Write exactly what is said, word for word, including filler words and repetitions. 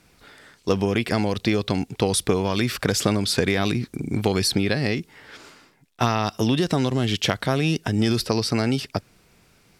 Lebo Rick a Morty o tom to ospevovali v kreslenom seriáli vo vesmíre, hej. A ľudia tam normálne, že čakali a nedostalo sa na nich a